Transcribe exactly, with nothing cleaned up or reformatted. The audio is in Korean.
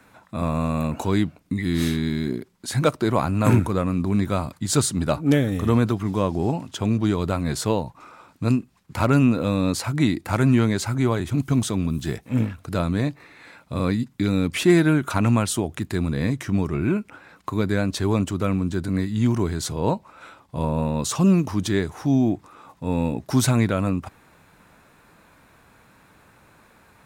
어, 거의 그 생각대로 안 나올 거라는 논의가 있었습니다. 네. 그럼에도 불구하고 정부 여당에서는 다른 어, 사기, 다른 유형의 사기와의 형평성 문제, 음. 그다음에 어, 이, 어, 피해를 가늠할 수 없기 때문에 규모를 그거에 대한 재원 조달 문제 등의 이유로 해서 어, 선구제 후 어, 구상이라는